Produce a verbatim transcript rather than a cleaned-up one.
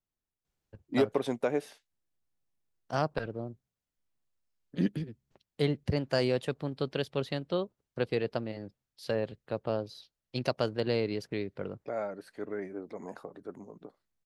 ¿Y de Ah, porcentajes? ah, perdón. El treinta y ocho punto tres por ciento prefiere también ser capaz, incapaz de leer y escribir, perdón. Claro, es que reír es lo mejor del mundo.